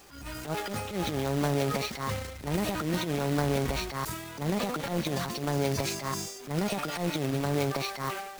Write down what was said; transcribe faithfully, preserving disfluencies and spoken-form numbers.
ろっぴゃくきゅうじゅうよんまんえんでした。ななひゃくにじゅうよんまんえんでした。ななひゃくさんじゅうはちまんえんでした。ななひゃくさんじゅうにまんえんでした。